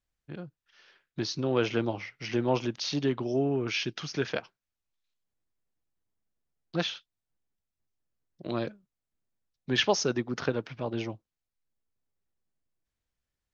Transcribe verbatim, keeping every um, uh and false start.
Et, euh, mais sinon, ouais, je les mange. Je les mange, les petits, les gros, euh, je sais tous les faire. Wesh. Ouais. Mais je pense que ça dégoûterait la plupart des gens.